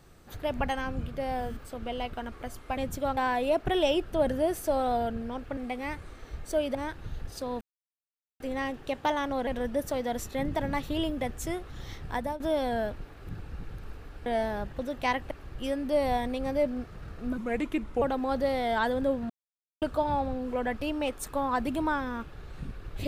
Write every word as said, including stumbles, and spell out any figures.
Subscribe button அமைக்கிட்டு so bell ஐக்கானை press பண்ணி வச்சுக்கோங்க. ஏப்ரல் எயித் வருது, ஸோ நோட் பண்ணிட்டேங்க. ஸோ இதான் ஸோ பார்த்தீங்கன்னா கெப்பலான்னு ஒரு இருக்குது. ஸோ இதோட ஸ்ட்ரென்த் என்னன்னா ஹீலிங் டச்சு, அதாவது புது கேரக்டர். இது வந்து நீங்கள் வந்து மெடிக்கிட் போடும் போது அது வந்து உங்களுக்கும் உங்களோட டீம்மேட்ஸ்க்கும் அதிகமாக